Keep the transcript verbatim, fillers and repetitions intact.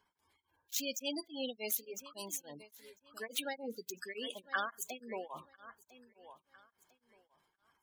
She attended the University of Queensland, graduating with a degree in Arts and Law.